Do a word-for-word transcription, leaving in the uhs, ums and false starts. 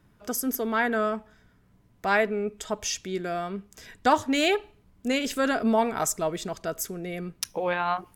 Das sind so meine beiden Top-Spiele. Doch, nee, nee, ich würde Among Us, glaube ich, noch dazu nehmen. Oh ja.